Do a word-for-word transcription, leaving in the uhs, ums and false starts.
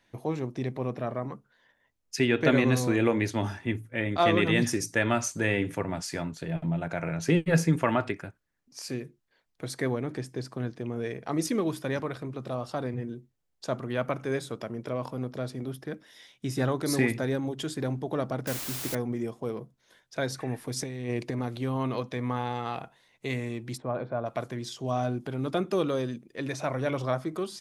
videojuegos, yo tiré por otra rama, Sí, yo también estudié lo pero... mismo, in- eh, Ah, bueno, ingeniería en mira, sistemas de información se llama la carrera. Sí, es informática. sí, pues qué bueno que estés con el tema de... A mí sí me gustaría, por ejemplo, trabajar en el... O sea, porque ya aparte de eso, también trabajo en otras industrias, y si algo que me Sí, gustaría mucho sería un poco la parte artística de un videojuego, ¿sabes? Como fuese tema guión o tema eh, visual, o sea, la parte visual, pero no tanto lo, el, el desarrollar los gráficos,